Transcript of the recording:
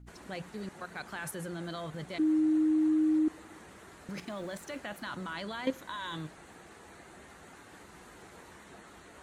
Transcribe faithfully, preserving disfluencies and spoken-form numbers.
like doing workout classes in the middle of the day. Realistic. That's not my life. Um,